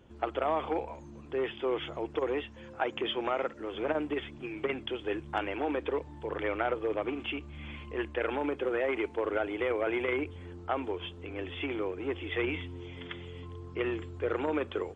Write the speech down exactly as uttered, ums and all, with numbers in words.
Al trabajo de estos autores hay que sumar los grandes inventos del anemómetro por Leonardo da Vinci, el termómetro de aire por Galileo Galilei, ambos en el siglo dieciséis, el termómetro